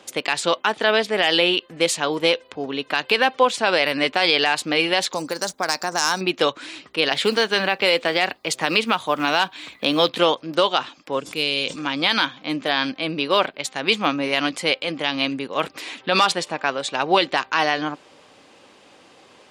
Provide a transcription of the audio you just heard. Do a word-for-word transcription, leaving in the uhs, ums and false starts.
en este caso a través de la Ley de Saúde Pública. Queda por saber en detalle las medidas concretas para cada ámbito que la Xunta tendrá que detallar esta misma jornada en otro DOGA, porque mañana entran en vigor, esta misma medianoche entran en vigor. Lo más destacado es la vuelta a la normalidad